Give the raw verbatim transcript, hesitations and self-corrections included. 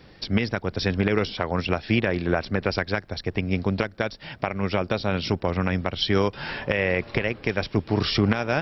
Més de quatre-cents mil euros segons la Fira i les metres exactes que tinguin contractats, per nosaltres ens suposa una inversió, eh, crec que desproporcionada.